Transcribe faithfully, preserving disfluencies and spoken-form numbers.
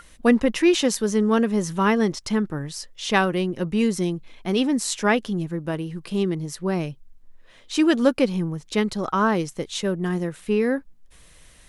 When Patricius was in one of his violent tempers, shouting, abusing, and even striking everybody who came in his way, she would look at him with gentle eyes that showed neither fear